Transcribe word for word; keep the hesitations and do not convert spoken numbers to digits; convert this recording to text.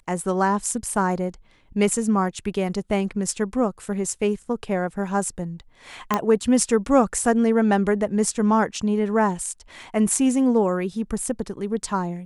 As the laugh subsided, Missus March began to thank Mister Brooke for his faithful care of her husband, at which Mister Brooke suddenly remembered that Mister March needed rest, and seizing Laurie, he precipitately retired.